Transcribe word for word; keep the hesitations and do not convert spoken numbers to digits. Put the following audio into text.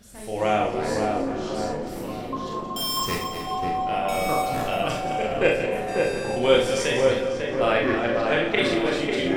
Four hours. Four hours. Tick, tick. Uh, uh, words to say. Like, in case you watch YouTube.